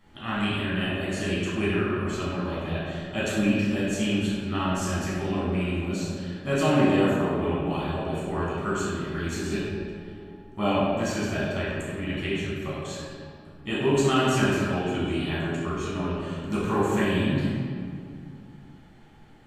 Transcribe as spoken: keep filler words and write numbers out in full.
on the internet, like say Twitter or somewhere like that, a tweet that seems nonsensical or meaningless, that's only there for a little while before the person erases it. Well, this is that type of communication, folks. It looks nonsensical to the average person or the profaned,